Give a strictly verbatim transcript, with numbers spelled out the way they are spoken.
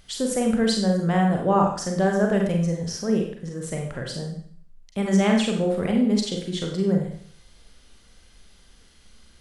It's the same person as a man that walks and does other things in his sleep is the same person, and is answerable for any mischief he shall do in it.